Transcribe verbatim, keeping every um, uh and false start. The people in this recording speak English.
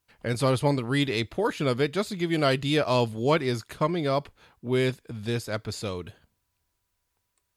And so I just wanted to read a portion of it just to give you an idea of what is coming up with this episode.